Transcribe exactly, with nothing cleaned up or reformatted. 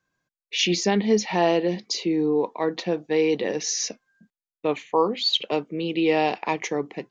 She sent his head to Artavadus the First of Media Atropatene.